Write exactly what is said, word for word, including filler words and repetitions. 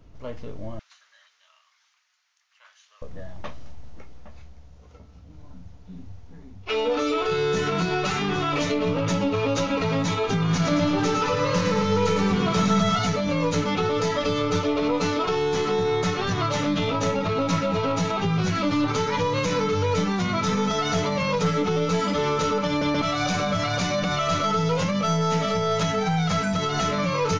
Play to it once and then uh, try to slow it down.